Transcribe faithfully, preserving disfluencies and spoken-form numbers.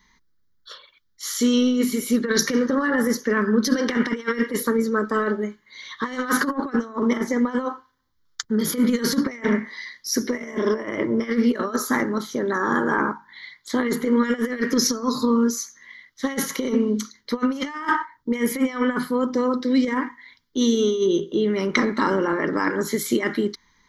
Sí, sí, sí, pero es que no tengo ganas de esperar mucho. Me encantaría verte esta misma tarde. Además, como cuando me has llamado, me he sentido súper, súper eh, nerviosa, emocionada. ¿Sabes? Tengo ganas de ver tus ojos. ¿Sabes? Que mm, tu amiga me ha enseñado una foto tuya y, y me ha encantado, la verdad. No sé si a ti.